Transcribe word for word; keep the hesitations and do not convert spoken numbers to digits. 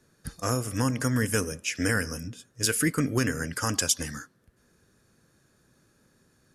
of Montgomery Village, Maryland, is a frequent winner and contest namer.